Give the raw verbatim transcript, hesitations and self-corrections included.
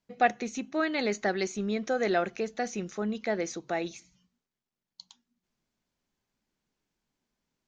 Participó en el establecimiento de la Orquesta Sinfónica de su país.